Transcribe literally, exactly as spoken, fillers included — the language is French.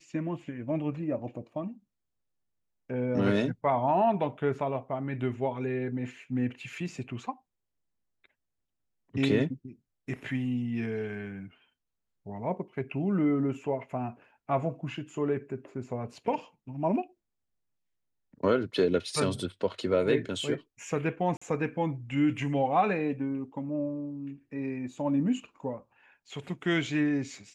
Précisément, c'est vendredi, il y a Rocketfun euh, avec mes Oui. parents. Donc, euh, ça leur permet de voir les, mes, f- mes petits-fils et tout ça. Et, Ok. et puis, euh, voilà, à peu près tout. Le, le soir, enfin, avant coucher de soleil, peut-être c'est ça va de sport, normalement. Ouais, le petit- la petite Ça, séance de sport qui va avec, oui, bien oui. sûr. Ça dépend, ça dépend du, du moral et de comment et sont les muscles, quoi. Surtout que j'ai